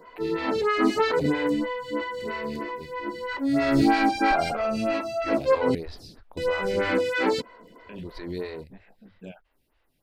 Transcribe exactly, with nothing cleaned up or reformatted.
jugadores, inclusive